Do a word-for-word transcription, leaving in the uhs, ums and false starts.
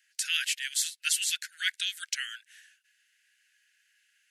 touched. It was, this was a correct overturn.